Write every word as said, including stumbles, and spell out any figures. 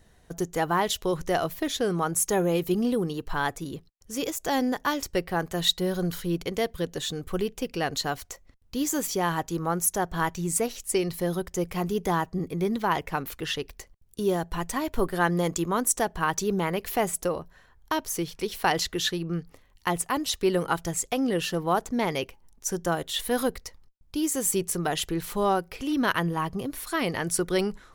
lautet der Wahlspruch der Official Monster Raving Loony Party. Sie ist ein altbekannter Störenfried in der britischen Politiklandschaft. Dieses Jahr hat die Monster Party sechzehn verrückte Kandidaten in den Wahlkampf geschickt. Ihr Parteiprogramm nennt die Monster Party Manifesto, absichtlich falsch geschrieben, als Anspielung auf das englische Wort Manic, zu Deutsch verrückt. Dieses sieht zum Beispiel vor, Klimaanlagen im Freien anzubringen